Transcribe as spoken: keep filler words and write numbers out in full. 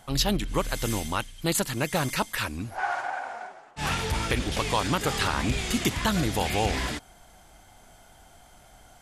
ฟังก์ชันหยุดรถอัตโนมัติในสถานการณ์คับขันเป็นอุปกรณ์มาตรฐานที่ติดตั้งใน Volvo